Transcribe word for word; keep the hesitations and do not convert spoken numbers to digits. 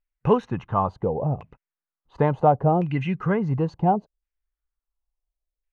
Postage costs go up. Stamps dot com gives you crazy discounts